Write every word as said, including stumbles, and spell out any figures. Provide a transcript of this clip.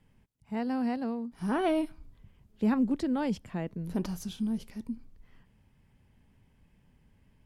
Hello, hello. Hi. Wir haben gute Neuigkeiten. Fantastische Neuigkeiten.